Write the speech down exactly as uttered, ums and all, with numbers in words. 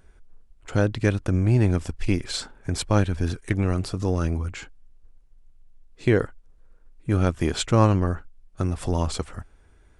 tried to get at the meaning of the piece in spite of his ignorance of the language. Here, you have the astronomer and the philosopher.